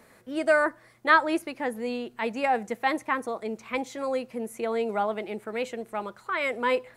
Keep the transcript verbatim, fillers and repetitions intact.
either, not least because the idea of defense counsel intentionally concealing relevant information from a client might